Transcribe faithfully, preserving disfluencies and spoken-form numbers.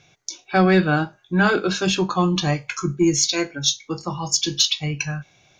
However, no official contact could be established with the hostage-taker.